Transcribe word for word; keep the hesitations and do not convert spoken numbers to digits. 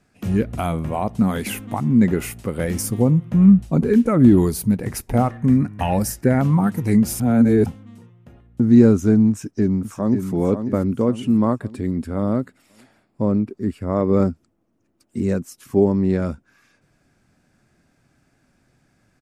Hier erwarten euch spannende Gesprächsrunden und Interviews mit Experten aus der Marketingszene. Wir sind in Frankfurt, in Frankfurt beim Deutschen Marketingtag und ich habe jetzt vor mir